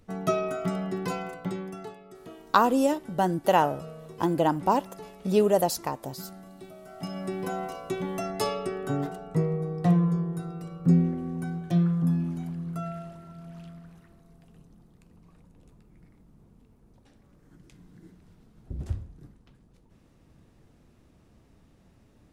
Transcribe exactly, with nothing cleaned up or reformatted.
Àrea ventral, en gran part lliure d'escates.